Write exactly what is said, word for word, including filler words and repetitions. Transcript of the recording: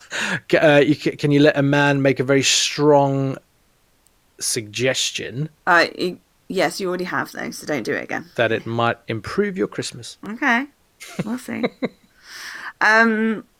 Uh, you, can you let a man make a very strong suggestion? Uh, you, yes, you already have, though, so don't do it again. That it might improve your Christmas. Okay, we'll see. um,